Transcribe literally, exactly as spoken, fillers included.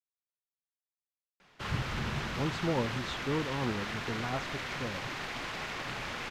Once more he strode onward with the elastic trail.